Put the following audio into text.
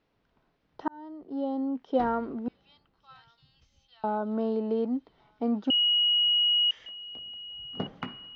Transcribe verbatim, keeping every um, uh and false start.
Tan Yen Kiam, Vivian Kwa Hee Seah Mei Lin, and